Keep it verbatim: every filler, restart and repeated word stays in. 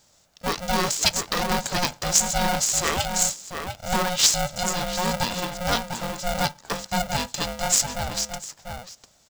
But there are six other collectors' sites, which seem to reveal that he have not moved back after they get disclosed.